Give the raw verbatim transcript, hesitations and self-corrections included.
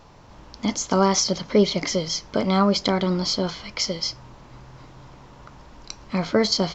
That's the last of the prefixes, but now we start on the suffixes. Our first suffix